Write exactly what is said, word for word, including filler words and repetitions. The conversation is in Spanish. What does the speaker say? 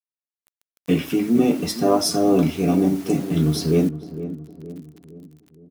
El filme está basado ligeramente en los eventos.